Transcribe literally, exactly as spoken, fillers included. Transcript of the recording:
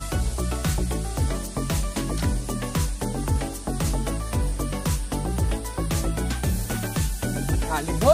खाली